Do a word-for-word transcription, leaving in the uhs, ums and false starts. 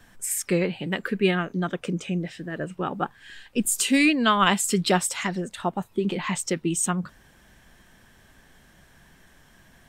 skirt hem. That could be another contender for that as well. But it's too nice to just have as a top. I think it has to be some